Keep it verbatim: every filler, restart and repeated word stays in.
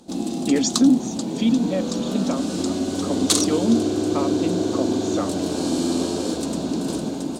Erstens, vielen herzlichen Dank an die Kommission, an den Kommissar.